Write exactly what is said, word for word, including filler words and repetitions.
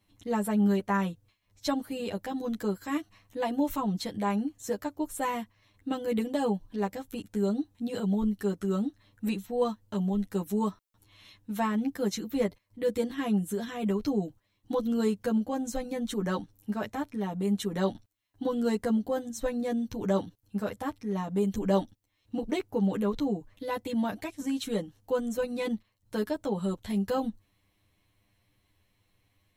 là giành người tài, trong khi ở các môn cờ khác lại mô phỏng trận đánh giữa các quốc gia, mà người đứng đầu là các vị tướng như ở môn cờ tướng, vị vua ở môn cờ vua. Ván cờ chữ Việt được tiến hành giữa hai đấu thủ, một người cầm quân doanh nhân chủ động, gọi tắt là bên chủ động, một người cầm quân doanh nhân thụ động, gọi tắt là bên thụ động. Mục đích của mỗi đấu thủ là tìm mọi cách di chuyển quân doanh nhân tới các tổ hợp thành công.